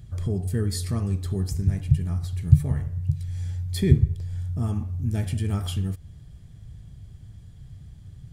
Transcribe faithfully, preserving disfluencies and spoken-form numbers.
pulled very strongly towards the nitrogen oxygen or fluorine. Two, um, nitrogen oxygen or